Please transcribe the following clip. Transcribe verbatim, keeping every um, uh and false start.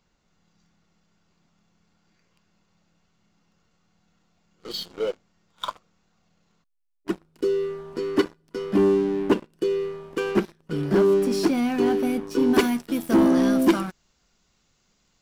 This is good. We love to share our Vegemite with all our foreign